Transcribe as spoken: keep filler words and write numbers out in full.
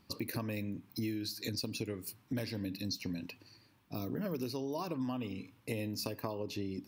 becoming used in some sort of measurement instrument. Uh, remember, there's a lot of money in psychology